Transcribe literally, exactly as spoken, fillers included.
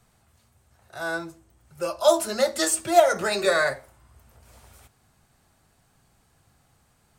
And the ultimate despair bringer.